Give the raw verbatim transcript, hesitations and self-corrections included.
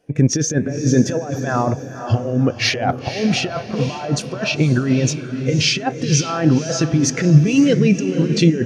consistent, that is until I found Home Chef. Home Chef provides fresh ingredients and chef-designed recipes conveniently delivered to your